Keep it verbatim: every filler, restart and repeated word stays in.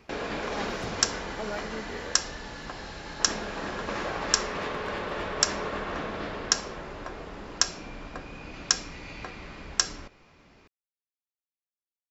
I'll let you do it.